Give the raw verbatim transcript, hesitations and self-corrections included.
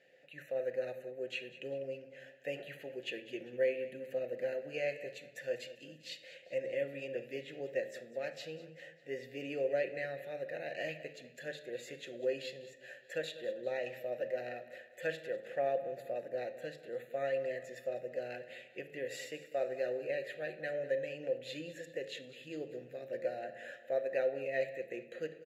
Thank you, Father God, for what you're doing. Thank you for what you're getting ready to do, Father God. We ask that you touch each and every individual that's watching this video right now. Father God, I ask that you touch their situations, touch their life, Father God. Touch their problems, Father God. Touch their finances, Father God. If they're sick, Father God, we ask right now in the name of Jesus that you heal them, Father God. Father God, we ask that they put